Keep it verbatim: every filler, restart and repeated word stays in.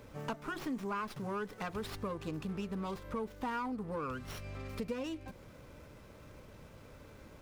A person's last words ever spoken can be the most profound words. Today,